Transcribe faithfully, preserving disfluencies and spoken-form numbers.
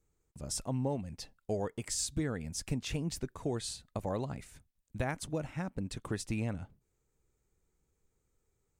of us, a moment or experience can change the course of our life. That's what happened to Christiana.